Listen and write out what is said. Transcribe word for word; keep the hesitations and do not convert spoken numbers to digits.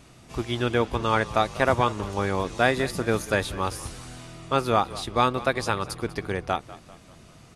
釘野で行われたキャラバンの模様をダイジェストでお伝えします。まずは柴庵の武さんが作ってくれた